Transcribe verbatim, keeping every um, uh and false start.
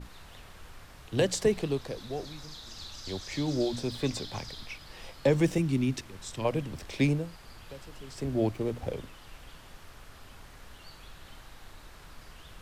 Let's take a look at what we've included in your pure water filter package. Everything you need to get started with cleaner, better tasting water at home.